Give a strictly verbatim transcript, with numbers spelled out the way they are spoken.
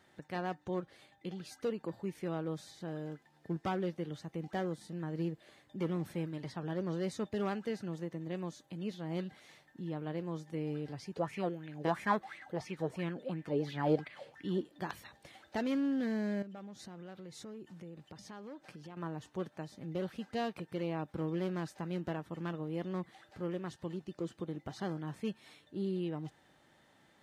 marcada por el histórico juicio a los uh, culpables de los atentados en Madrid del once eme. Les hablaremos de eso, pero antes nos detendremos en Israel y hablaremos de la situación en Gaza, la situación entre Israel y Gaza. También eh, vamos a hablarles hoy del pasado, que llama a las puertas en Bélgica, que crea problemas también para formar gobierno, problemas políticos por el pasado nazi, y vamos